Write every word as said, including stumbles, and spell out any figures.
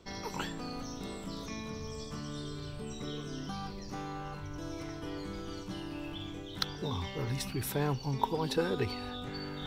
Well, at least we found one quite early.